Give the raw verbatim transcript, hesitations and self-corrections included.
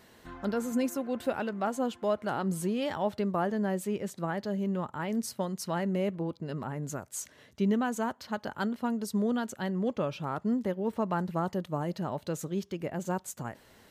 Und das ist nicht so gut für alle Wassersportler am See. Auf dem Baldeneysee ist weiterhin nur eins von zwei Mähbooten im Einsatz. Die Nimmersatt hatte Anfang des Monats einen Motorschaden. Der Ruhrverband wartet weiter auf das richtige Ersatzteil.